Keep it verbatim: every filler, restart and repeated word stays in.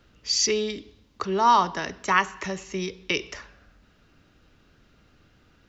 She could just see it.